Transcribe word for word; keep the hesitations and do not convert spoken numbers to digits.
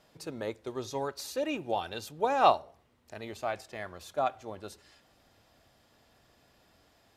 to make the Resort City one as well. ten of your side's Tamara Scott joins us.